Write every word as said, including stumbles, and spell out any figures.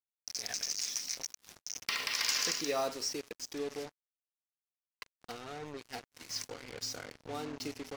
damage. Check the odds, we'll see if it's doable. Um, we have these four here, sorry. One, two, three, four,